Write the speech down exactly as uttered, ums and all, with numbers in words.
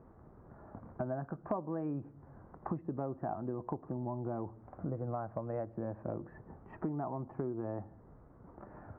and then I could probably push the boat out and do a couple in one go. Living life on the edge there, folks. Just bring that one through there.